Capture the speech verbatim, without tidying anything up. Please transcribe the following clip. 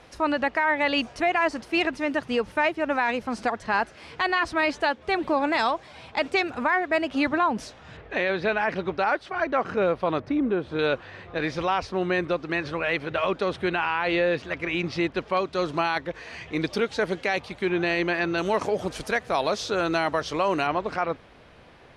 Van de Dakar Rally tweeduizend vierentwintig die op vijf januari van start gaat. En naast mij staat Tim Coronel. En Tim, waar ben ik hier beland? Nee, we zijn eigenlijk op de uitzwaaidag uh, van het team. Dus uh, ja, dit is het laatste moment dat de mensen nog even de auto's kunnen aaien. Lekker inzitten, foto's maken. In de trucks even een kijkje kunnen nemen. En uh, morgenochtend vertrekt alles uh, naar Barcelona. Want dan gaat het